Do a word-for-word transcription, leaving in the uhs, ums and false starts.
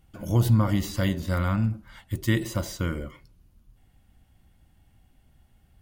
Rosemary Said Zallan était sa sœur.